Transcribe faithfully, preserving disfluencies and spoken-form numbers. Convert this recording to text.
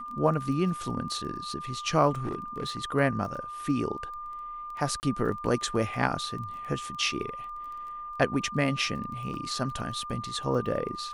One of the influences of his childhood was his grandmother, Field, housekeeper of Blakesware House in Hertfordshire, at which mansion he sometimes spent his holidays.